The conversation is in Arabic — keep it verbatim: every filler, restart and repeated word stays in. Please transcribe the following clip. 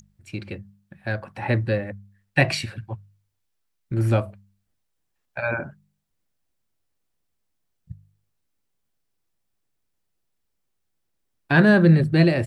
كتير كده. آه، كنت أحب آه، أكشف الموضوع. بالظبط. آه، أنا بالنسبة لي